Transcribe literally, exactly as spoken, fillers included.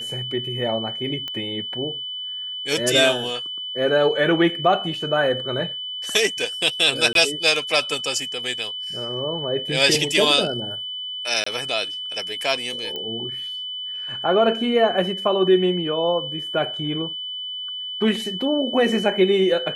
Serpente Real naquele tempo Eu tinha era, uma. era, era o Eike Batista da época, né? Eita, não É, era, tem- não era pra tanto assim também, não. não, aí tinha Eu que ter acho que tinha muita uma. grana. É, é verdade. Era bem carinha mesmo. Oxi. Agora que a, a gente falou de M M O, disso, daquilo. Tu, tu conheces aquele,